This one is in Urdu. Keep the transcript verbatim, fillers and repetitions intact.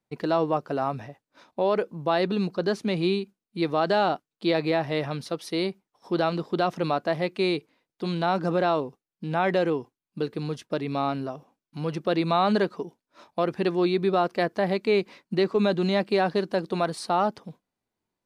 نکلا ہوا کلام ہے، اور بائبل مقدس میں ہی یہ وعدہ کیا گیا ہے ہم سب سے۔ خداوند خدا فرماتا ہے کہ تم نہ گھبراؤ، نہ ڈرو، بلکہ مجھ پر ایمان لاؤ، مجھ پر ایمان رکھو۔ اور پھر وہ یہ بھی بات کہتا ہے کہ دیکھو میں دنیا کی آخر تک تمہارے ساتھ ہوں۔